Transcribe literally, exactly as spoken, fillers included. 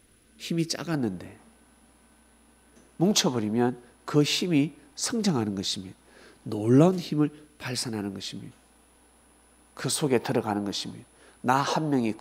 힘이 작았는데 뭉쳐버리면 그 힘이 성장하는 것입니다. 놀라운 힘을 발산하는 것입니다. 그 속에 들어가는 것입니다. 나 한 명이